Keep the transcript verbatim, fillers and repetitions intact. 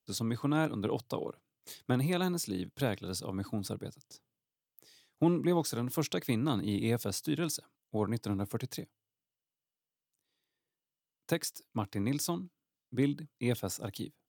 som missionär under åtta år. Men hela hennes liv präglades av missionsarbetet. Hon blev också den första kvinnan i E F S styrelse år nittonhundrafyrtiotre. Text Martin Nilsson. Bild E F S arkiv.